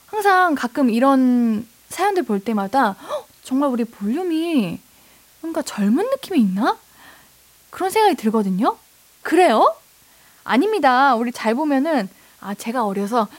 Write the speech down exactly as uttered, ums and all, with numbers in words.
항상 가끔 이런 사연들 볼 때마다 헉, 정말 우리 볼륨이 뭔가 젊은 느낌이 있나? 그런 생각이 들거든요. 그래요? 아닙니다. 우리 잘 보면은 아 제가 어려서